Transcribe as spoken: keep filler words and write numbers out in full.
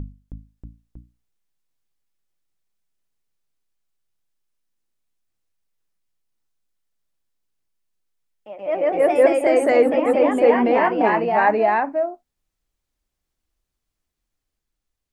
Eu, eu, eu sei, eu sei, eu sei, eu sei, meia variável.